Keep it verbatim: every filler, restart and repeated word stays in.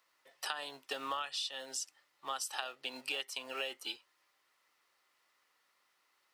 Time the Martians must have been getting ready.